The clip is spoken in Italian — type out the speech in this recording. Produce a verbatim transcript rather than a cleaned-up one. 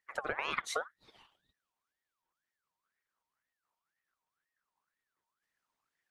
Provarci?